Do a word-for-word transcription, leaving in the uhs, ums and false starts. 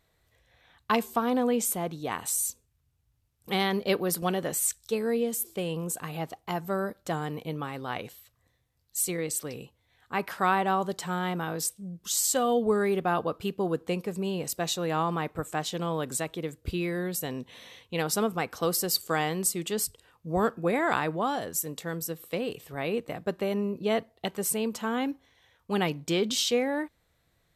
I finally said yes. And it was one of the scariest things I have ever done in my life. Seriously, I cried all the time. I was so worried about what people would think of me, especially all my professional executive peers and, you know, some of my closest friends who just weren't where I was in terms of faith, right? But then yet at the same time, when I did share,